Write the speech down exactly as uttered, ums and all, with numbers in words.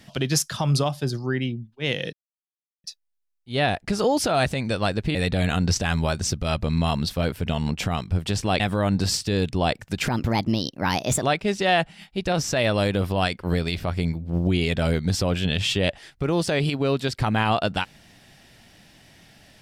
but it just comes off as really weird. Yeah, because also I think that like the people, they don't understand why the suburban mums vote for Donald Trump have just like never understood like the Trump red meat, right? It's like his, yeah, he does say a load of like really fucking weirdo misogynist shit, but also he will just come out at that